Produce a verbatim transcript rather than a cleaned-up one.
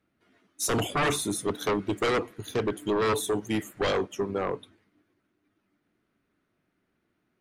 Some horses that have developed the habit will also weave while turned out.